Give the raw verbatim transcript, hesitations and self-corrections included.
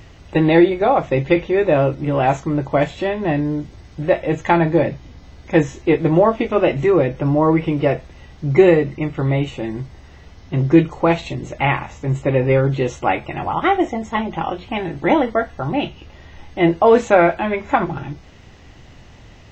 then there you go. If they pick you, they'll you'll ask them the question, and th- it's kind of good. Because the more people that do it, the more we can get good information and good questions asked, instead of they're just like, you know, well, I was in Scientology and it really worked for me. And O S A, I mean, come on.